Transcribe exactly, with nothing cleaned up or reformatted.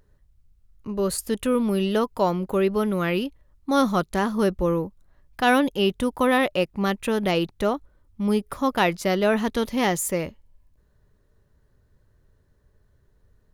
বস্তুটোৰ মূল্য কম কৰিব নোৱাৰি মই হতাশ হৈ পৰোঁ কাৰণ এইটো কৰাৰ একমাত্ৰ দায়িত্ব মুখ্য কাৰ্য্যালয়ৰ হাততহে আছে।